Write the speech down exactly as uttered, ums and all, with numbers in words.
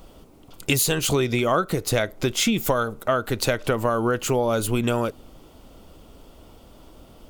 essentially the architect, the chief ar- architect of our ritual as we know it